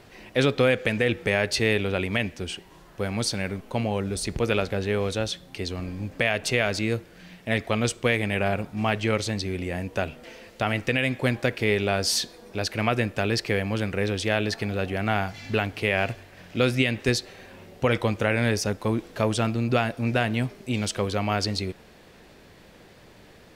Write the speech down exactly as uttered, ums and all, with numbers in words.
Eso todo depende del pH de los alimentos. Podemos tener como los tipos de las gaseosas, que son un pH ácido, en el cual nos puede generar mayor sensibilidad dental. También tener en cuenta que las, las cremas dentales que vemos en redes sociales, que nos ayudan a blanquear los dientes, por el contrario nos están causando un daño y nos causa más sensibilidad.